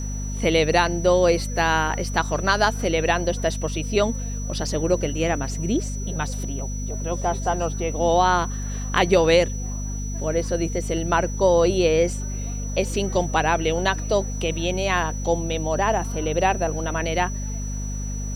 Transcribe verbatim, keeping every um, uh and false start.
celebrando esta, esta jornada, celebrando esta exposición. Os aseguro que el día era más gris y más frío. Yo creo que hasta nos llegó a, a llover. Por eso dices, el marco hoy es, es incomparable. Un acto que viene a conmemorar, a celebrar de alguna manera